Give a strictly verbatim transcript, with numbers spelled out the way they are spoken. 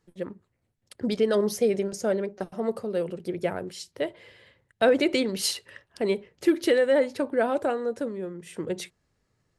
Birine onu sevdiğimi söylemek daha mı kolay olur gibi gelmişti. Öyle değilmiş. Hani Türkçe'de de hani çok rahat anlatamıyormuşum açıkçası.